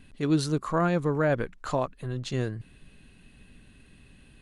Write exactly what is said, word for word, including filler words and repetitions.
It was the cry of a rabbit caught in a gin.